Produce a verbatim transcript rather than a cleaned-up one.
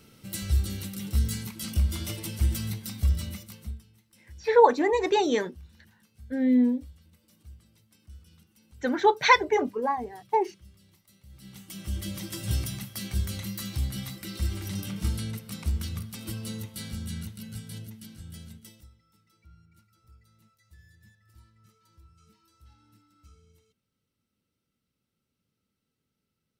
其实我觉得那个电影，嗯，怎么说，拍的并不烂呀，但是。